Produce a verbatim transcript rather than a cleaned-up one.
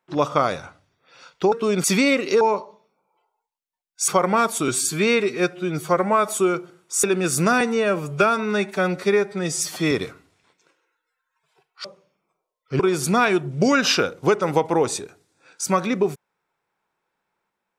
плохая, то эту, сверь эту информацию, сверь эту информацию с целями знания в данной конкретной сфере. Которые знают больше в этом вопросе, смогли бы